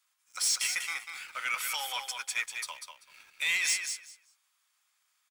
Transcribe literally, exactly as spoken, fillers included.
are going to fall onto the tabletop. A's